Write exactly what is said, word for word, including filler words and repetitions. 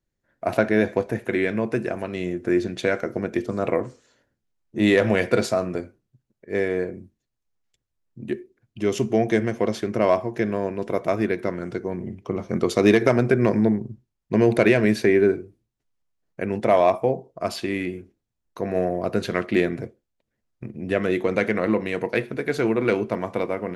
Hasta que después te escriben o te llaman y te dicen, che, acá cometiste un error. Y es muy estresante. Eh, yo, yo supongo que es mejor así un trabajo que no, no tratas directamente con, con la gente. O sea, directamente no, no, no me gustaría a mí seguir en un trabajo así como atención al cliente. Ya me di cuenta que no es lo mío, porque hay gente que seguro le gusta más tratar con